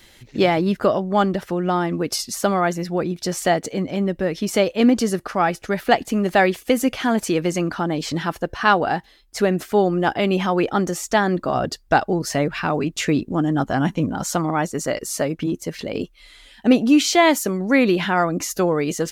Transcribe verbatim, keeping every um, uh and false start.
Yeah, you've got a wonderful line which summarizes what you've just said in, in the book. You say, images of Christ reflecting the very physicality of his incarnation have the power to inform not only how we understand God, but also how we treat one another. And I think that summarizes it so beautifully. I mean, you share some really harrowing stories of